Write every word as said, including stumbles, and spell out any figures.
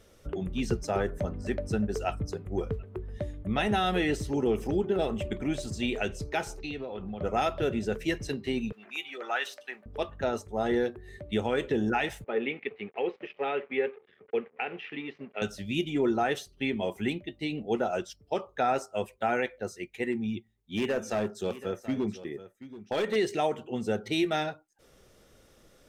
um diese Zeit von siebzehn bis achtzehn Uhr. Mein Name ist Rudolf Ruder und ich begrüße Sie als Gastgeber und Moderator dieser vierzehntägigen Video-Livestream-Podcast-Reihe, die heute live bei LinkedIn ausgestrahlt wird und anschließend als Video-Livestream auf LinkedIn oder als Podcast auf Directors Academy jederzeit zur Verfügung steht. Heute ist lautet unser Thema